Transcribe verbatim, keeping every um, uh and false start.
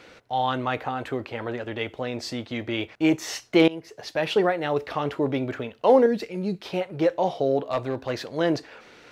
on my Contour camera the other day playing C Q B. It stinks, especially right now with Contour being between owners and you can't get a hold of the replacement lens.